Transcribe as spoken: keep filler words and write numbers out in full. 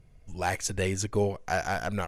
lackadaisical. I, I, I'm not